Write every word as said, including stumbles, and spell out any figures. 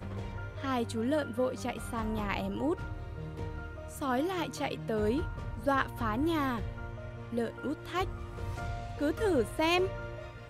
Hai chú lợn vội chạy sang nhà em út. Sói lại chạy tới, dọa phá nhà. Lợn út thách: cứ thử xem,